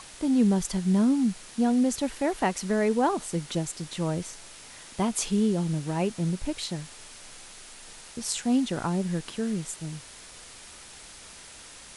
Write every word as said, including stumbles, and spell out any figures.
"Then you must have known young Mister Fairfax very well," suggested Joyce. "That's he on the right in the picture." The stranger eyed her curiously.